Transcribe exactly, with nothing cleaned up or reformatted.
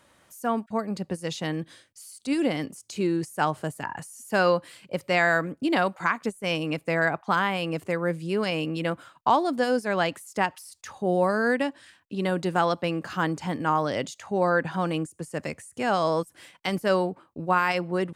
So important to position students to self-assess. So if they're, you know, practicing, if they're applying, if they're reviewing, you know, all of those are like steps toward, you know, developing content knowledge, toward honing specific skills. And so why would